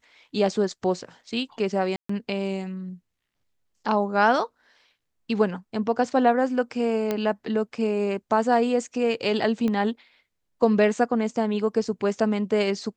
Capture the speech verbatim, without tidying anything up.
y a su esposa, ¿sí? Que se habían em, ahogado. Y bueno, en pocas palabras, lo que, la- lo que pasa ahí es que él al final conversa con este amigo que supuestamente es su